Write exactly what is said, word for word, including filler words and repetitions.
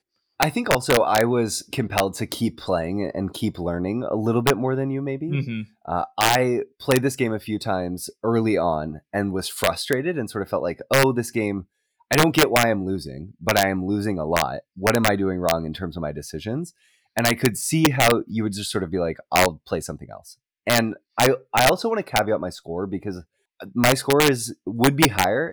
I think also I was compelled to keep playing and keep learning a little bit more than you maybe. Mm-hmm. Uh, I played this game a few times early on and was frustrated and sort of felt like, oh, this game, I don't get why I'm losing, but I am losing a lot. What am I doing wrong in terms of my decisions? And I could see how you would just sort of be like, I'll play something else. And I, I also want to caveat my score because my score is would be higher